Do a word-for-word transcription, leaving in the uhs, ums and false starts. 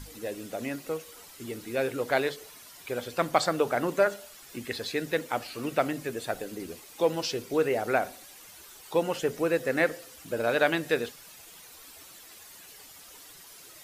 y de ayuntamientos y entidades locales que las están pasando canutas y que se sienten absolutamente desatendidos. ¿Cómo se puede hablar? ¿Cómo se puede tener verdaderamente...